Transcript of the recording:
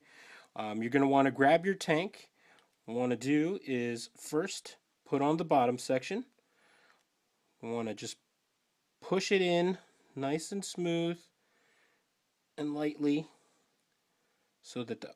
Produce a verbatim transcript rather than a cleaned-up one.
Um, you're going to want to grab your tank. What we want to do is first put on the bottom section. We want to just push it in nice and smooth and lightly so that the